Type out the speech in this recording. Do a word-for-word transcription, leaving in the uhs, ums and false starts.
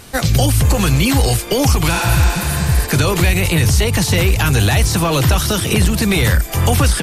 Of kom een nieuw of ongebruikt cadeau brengen in het C K C aan de Leidse Wallen tachtig in Zoetermeer. Of het